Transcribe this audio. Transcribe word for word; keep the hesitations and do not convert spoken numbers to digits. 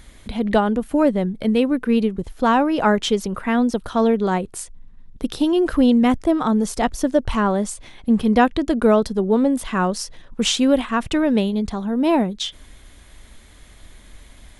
had gone before them, and they were greeted with flowery arches and crowns of colored lights. The king and queen met them on the steps of the palace and conducted the girl to the woman's house, where she would have to remain until her marriage.